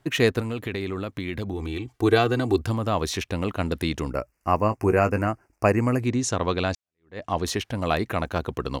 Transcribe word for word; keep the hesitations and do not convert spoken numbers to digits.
ക്ഷേത്രങ്ങൾക്കിടയിലുള്ള പീഠഭൂമിയിൽ പുരാതന ബുദ്ധമത അവശിഷ്ടങ്ങൾ കണ്ടെത്തിയിട്ടുണ്ട്, അവ പുരാതന പരിമളഗിരി സർവകലാശാലയുടെ അവശിഷ്ടങ്ങളായി കണക്കാക്കപ്പെടുന്നു.